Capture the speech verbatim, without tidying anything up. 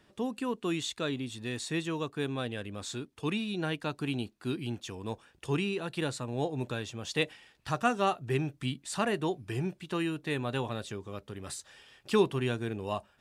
東京都医師会理事で成城学園前にあります鳥居内科クリニック院長の鳥居明さんをお迎えしまして、たかが便秘されど便秘というテーマでお話を伺っております。今日取り上げるのは